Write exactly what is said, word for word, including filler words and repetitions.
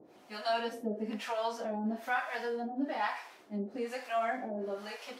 You'll notice that the controls are on the front rather than on the back, and please ignore our lovely kitchen